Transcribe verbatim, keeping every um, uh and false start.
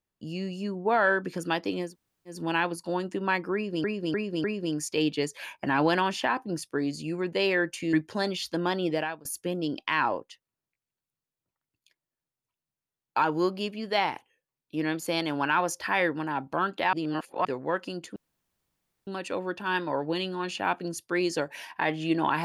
you you were, because my thing is is when I was going through my grieving, grieving, grieving, grieving stages, and I went on shopping sprees, you were there to replenish the money that I was spending out. I will give you that. You know what I'm saying? And when I was tired, when I burnt out, either working too much overtime or winning on shopping sprees, or I, you know, I